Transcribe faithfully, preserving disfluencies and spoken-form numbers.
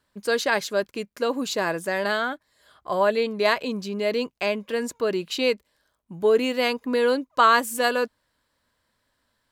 आमचो शाश्वत कितलो हुशार जाणा, ऑल इंडिया इंजिनियरिंग एंट्रॅन्स परिक्षेंत बरी रँक मेळोवन पास जालो.